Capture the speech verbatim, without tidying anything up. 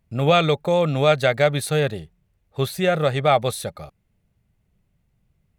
ନୂଆ ଲୋକ ଓ ନୂଆ ଜାଗା ବିଷୟରେ, ହୁସିଆର୍ ରହିବା ଆବଶ୍ୟକ ।